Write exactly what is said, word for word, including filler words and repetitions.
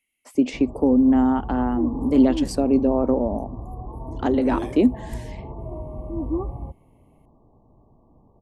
con uh, degli accessori d'oro allegati.